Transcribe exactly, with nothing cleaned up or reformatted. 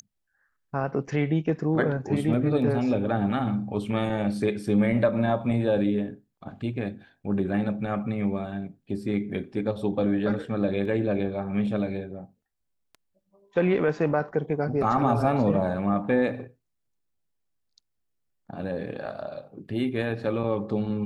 हाँ तो three D के थ्रू, बट थ्री डी उसमें भी तो इंसान लग रहा है ना, उसमें से, सीमेंट अपने आप नहीं जा रही है। हाँ, ठीक है। वो डिजाइन अपने आप नहीं हुआ है, किसी एक व्यक्ति का सुपरविजन बट उसमें लगेगा ही लगेगा, हमेशा लगेगा। चलिए, वैसे बात करके वो काफी अच्छा काम लगा आसान हो आपसे। रहा है वहां पे। अरे यार ठीक है, चलो अब तुम